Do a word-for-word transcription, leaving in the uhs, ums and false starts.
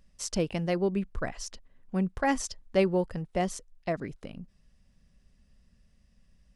taken, they will be pressed. When pressed, they will confess everything.